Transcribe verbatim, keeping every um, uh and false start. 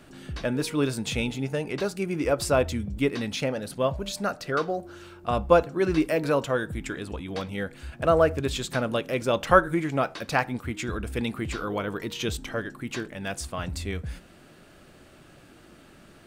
and this really doesn't change anything. It does give you the upside to get an enchantment as well, which is not terrible, uh, but really the exile target creature is what you want here. And I like that it's just kind of like exile target creature, not attacking creature or defending creature or whatever. It's just target creature, and that's fine too.